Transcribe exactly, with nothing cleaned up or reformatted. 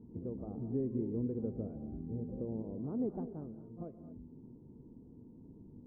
でしょうか。ぜひ呼んでください。えっと豆田さん。はい。